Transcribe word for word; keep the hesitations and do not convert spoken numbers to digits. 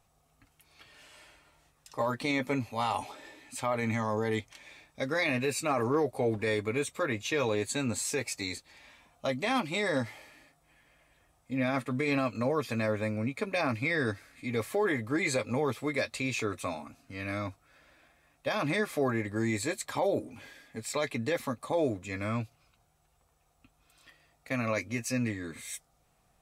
Car camping. Wow, it's hot in here already. Now, granted, it's not a real cold day, but it's pretty chilly. It's in the sixties. Like down here, you know, after being up north and everything, when you come down here, you know, forty degrees up north, we got t-shirts on, you know. Down here, forty degrees, it's cold. It's like a different cold, you know. Kind of like gets into your